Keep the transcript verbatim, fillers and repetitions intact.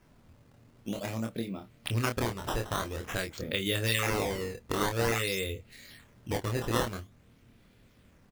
No, es una prima. Una prima, Cecilia, exacto. Sí. Ella es de... Ella es de... ¿De cómo se llama?